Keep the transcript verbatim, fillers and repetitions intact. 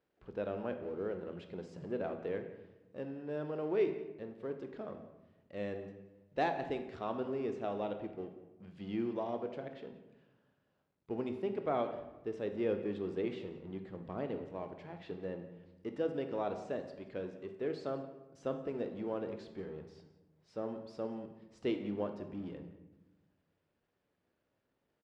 put that on my order, and then I'm just going to send it out there, and I'm going to wait and for it to come. And that, I think, commonly is how a lot of people view law of attraction. But when you think about this idea of visualization and you combine it with law of attraction, then it does make a lot of sense, because if there's some something that you want to experience, some some state you want to be in,